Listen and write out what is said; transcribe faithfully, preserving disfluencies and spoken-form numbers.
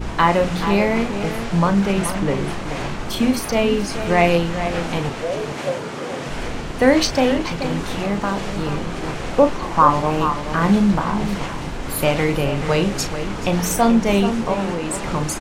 I don't care if Monday's blue, Tuesday's grey, anyway. Thursday, I don't care about you. But Friday, I'm in love. Saturday, wait, and Sunday always comes.